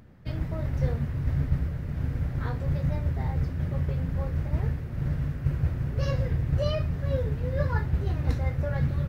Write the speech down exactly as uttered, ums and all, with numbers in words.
Aku कैसे बता आपको पिन कोड है? अच्छा थोड़ा दूर